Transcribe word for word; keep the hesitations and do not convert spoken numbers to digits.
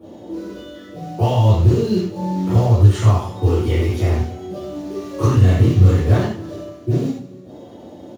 Odil podshoh bo'lgan ekan. Kunlarning birida u